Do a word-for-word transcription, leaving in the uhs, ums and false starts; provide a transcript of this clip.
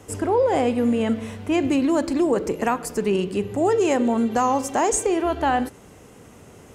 Skrulējumiem tie bija ļoti, ļoti raksturīgi poļiem un daudz taisīrotājiem.